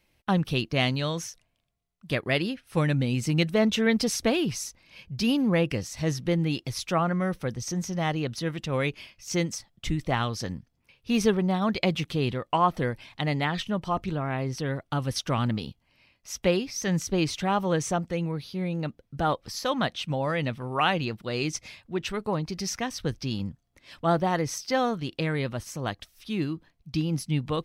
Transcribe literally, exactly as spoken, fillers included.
I'm Kate Daniels. Get ready for an amazing adventure into space. Dean Regas has been the astronomer for the Cincinnati Observatory since two thousand. He's a renowned educator, author, and a national popularizer of astronomy. Space and space travel is something we're hearing about so much more in a variety of ways, which we're going to discuss with Dean. While that is still the area of a select few, Dean's new book,